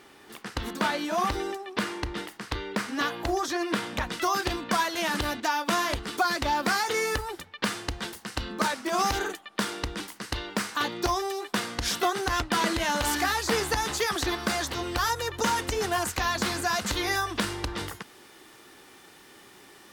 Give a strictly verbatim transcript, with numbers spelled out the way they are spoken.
Вдвоем на ужин готовим полено. Давай поговорим, бобер, о том, что наболело. Скажи, зачем же между нами плотина? Скажи, зачем?